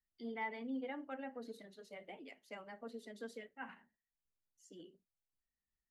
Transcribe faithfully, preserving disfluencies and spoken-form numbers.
la denigran por la posición social de ella, o sea, una posición social baja. Sí,